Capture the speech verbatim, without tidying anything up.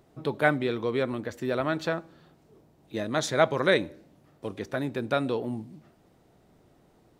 Cuanto cambie el gobierno en Castilla-La Mancha, y además será por ley, porque están intentando un